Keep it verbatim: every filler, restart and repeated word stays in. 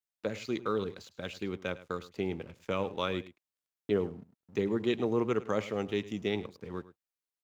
Especially early, especially with that first team, and I felt like, you know, they were getting a little bit of pressure on JT Daniels. They were